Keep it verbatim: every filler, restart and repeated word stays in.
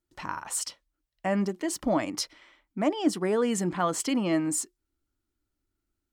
passed. And at this point, many Israelis and Palestinians